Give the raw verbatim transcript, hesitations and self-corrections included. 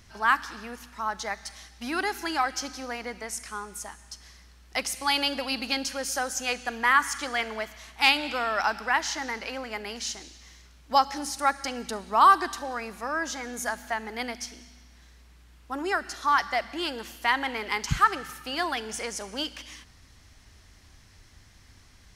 Black Youth Project beautifully articulated this concept, explaining that we begin to associate the masculine with anger, aggression, and alienation, while constructing derogatory versions of femininity. When we are taught that being feminine and having feelings is weak,